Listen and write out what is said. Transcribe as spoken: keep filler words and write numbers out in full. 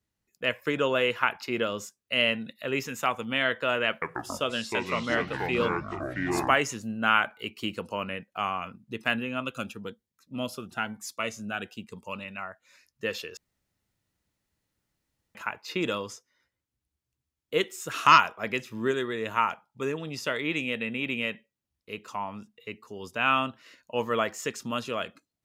that Frito-Lay hot Cheetos, and at least in South America, that Southern, Southern Central America Central field, America field, spice is not a key component, um, depending on the country, but most of the time, spice is not a key component in our dishes. Hot Cheetos, it's hot, like it's really, really hot. But then when you start eating it and eating it, it calms, it cools down. Over like six months, you're like,